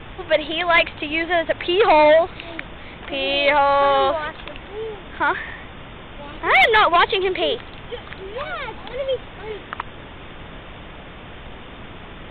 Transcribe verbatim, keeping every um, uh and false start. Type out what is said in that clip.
but he likes to use it as a pee hole. Pee hole. Huh? I am not watching him pee. Yeah, it's gonna be fun.